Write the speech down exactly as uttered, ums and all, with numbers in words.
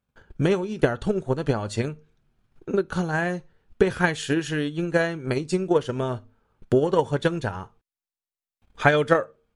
没有一点痛苦的表情。那看来被害时是应该没经过什么搏斗和挣扎。还有这儿，